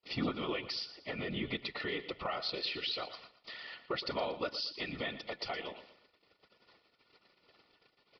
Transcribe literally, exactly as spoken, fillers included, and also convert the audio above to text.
few of the links, and then you get to create the process yourself. First of all, let's invent a title.